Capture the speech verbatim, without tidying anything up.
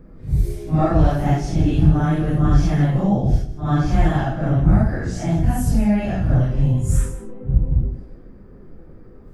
Marble effect can be combined with Montana Gold, Montana acrylic markers, and customary acrylic paints.